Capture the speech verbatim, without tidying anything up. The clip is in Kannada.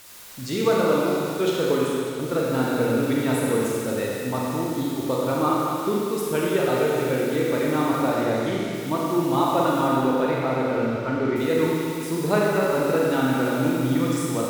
ಜೀವನವನ್ನು ಉತ್ಕೃಷ್ಟಗೊಳಿಸುವ ತಂತ್ರಜ್ಞಾನಗಳನ್ನು ವಿನ್ಯಾಸಗೊಳಿಸುತ್ತದೆ ಮತ್ತು ಈ ಉಪಕ್ರಮ ತುರ್ತು ಸ್ಥಳೀಯ ಅಗತ್ಯಗಳಿಗೆ ಪರಿಣಾಮಕಾರಿಯಾಗಿ ಮತ್ತು ಮಾಪನ ಮಾಡುವ ಪರಿಹಾರಗಳನ್ನು ಕಂಡುಹಿಡಿಯಲು ಸುಧಾರಿತ ತಂತ್ರಜ್ಞಾನಗಳನ್ನು ನಿಯೋಜಿಸುವ